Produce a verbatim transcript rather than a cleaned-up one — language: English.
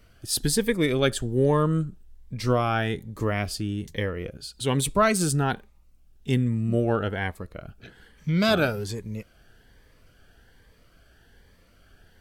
Specifically, it likes warm, dry, grassy areas. So I'm surprised it's not in more of Africa. Meadows, um, it. Ne-